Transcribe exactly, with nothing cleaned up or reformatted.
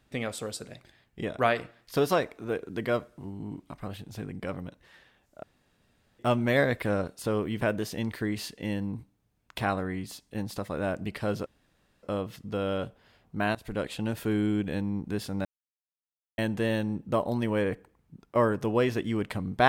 thing else the rest of the day. Yeah. Right. So it's like the, the gov, ooh, I probably shouldn't say the government. America. So you've had this increase in calories and stuff like that because of the mass production of food and this and that. And then the only way to, or the ways that you would combat